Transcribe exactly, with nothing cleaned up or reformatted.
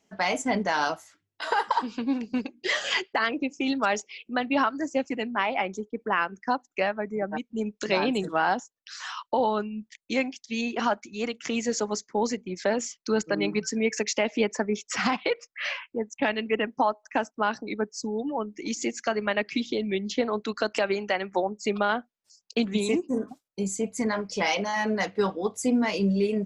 dabei sein darf. Danke vielmals. Ich meine, wir haben das ja für den Mai eigentlich geplant gehabt, gell, weil du ja mitten im Training warst. Und irgendwie hat jede Krise so was Positives. Du hast dann mhm. irgendwie zu mir gesagt, Steffi, jetzt habe ich Zeit. Jetzt können wir den Podcast machen über Zoom. Und ich sitze gerade in meiner Küche in München und du gerade, glaube ich, in deinem Wohnzimmer in Wien. Ich sitze, ich sitze in einem kleinen Bürozimmer in Linz.